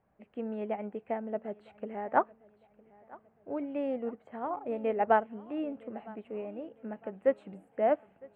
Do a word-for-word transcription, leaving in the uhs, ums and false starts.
الكميه اللي عندي كامله بهذا الشكل هذا، واللي لولبتها يعني العبار اللي نتوما حبيتو يعني ما كتزادش بزاف